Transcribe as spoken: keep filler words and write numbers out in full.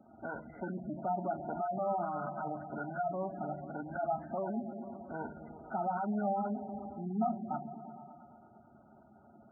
Solicitar Guatemala a los prendados, a las prendadas hoy, cada año hay más